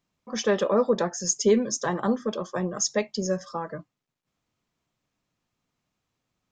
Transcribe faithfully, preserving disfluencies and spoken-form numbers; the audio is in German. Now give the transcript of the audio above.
Das vorgestellte Eurodac-System ist eine Antwort auf einen Aspekt dieser Frage.